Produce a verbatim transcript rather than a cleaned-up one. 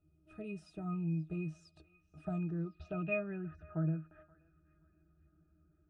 pretty strong-based friend group, so they're really supportive.